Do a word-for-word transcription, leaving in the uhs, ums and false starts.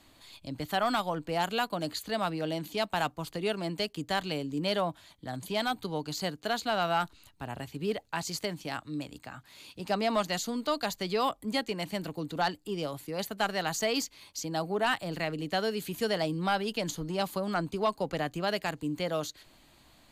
Empezaron a golpearla con extrema violencia para posteriormente quitarle el dinero. La anciana tuvo que ser trasladada para recibir asistencia médica. Y cambiamos de asunto. Castelló ya tiene centro cultural y de ocio. Esta tarde a las seis se inaugura el rehabilitado edificio de la Inmavi, que en su día fue una antigua cooperativa de carpinteros.